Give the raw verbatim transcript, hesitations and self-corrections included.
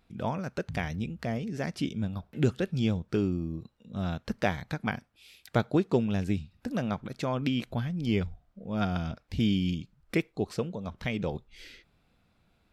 Đó là tất cả những cái giá trị mà Ngọc được rất nhiều từ uh, tất cả các bạn. Và cuối cùng là gì? Tức là Ngọc đã cho đi quá nhiều uh, thì cái cuộc sống của Ngọc thay đổi.